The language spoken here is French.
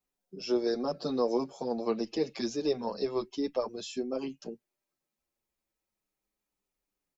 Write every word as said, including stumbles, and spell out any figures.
Je vais maintenant reprendre les quelques éléments évoqués par Monsieur Mariton.